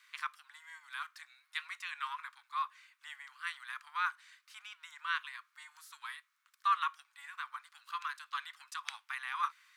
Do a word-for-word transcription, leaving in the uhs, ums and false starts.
ครับผมรีวิวอยู่แล้วถึงยังไม่เจอน้องเนี่ยผมก็รีวิวให้อยู่แล้วเพราะว่าที่นี่ดีมากเลยครับวิวสวยต้อนรับผมดีตั้งแต่วันที่ผมเข้ามาจนตอนนี้ผมจะออกไปแล้วอ่ะ